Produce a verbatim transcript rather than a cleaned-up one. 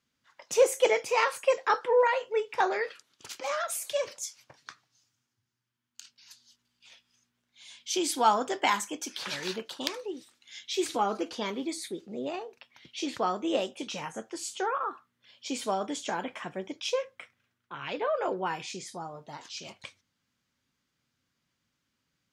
A tisket, a tasket, a brightly colored basket. She swallowed the basket to carry the candy. She swallowed the candy to sweeten the egg. She swallowed the egg to jazz up the straw. She swallowed the straw to cover the chick. I don't know why she swallowed that chick.